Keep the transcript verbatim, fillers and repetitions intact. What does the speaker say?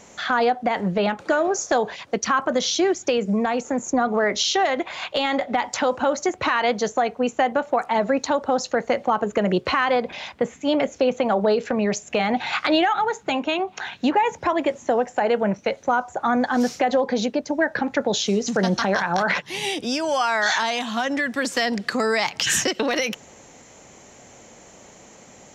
high up that vamp goes, so the top of the shoe stays nice and snug where it should, and that toe post is padded, just like we said before. Every toe post for FitFlop is going to be padded. The seam is facing away from your skin. And you know, I was thinking, you guys probably get so excited when FitFlop's on, on the schedule because you get to wear comfortable shoes for an entire hour. You are one hundred percent correct when it